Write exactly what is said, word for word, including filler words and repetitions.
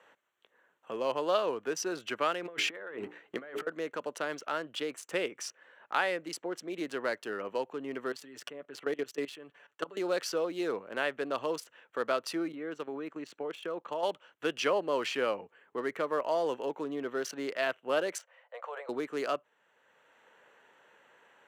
Hello, hello. This is Giovanni Mosheri. You may have heard me a couple times on Jake's Takes. I am the sports media director of Oakland University's campus radio station, W X O U, and I've been the host for about two years of a weekly sports show called The Jomo Show, where we cover all of Oakland University athletics, including a weekly up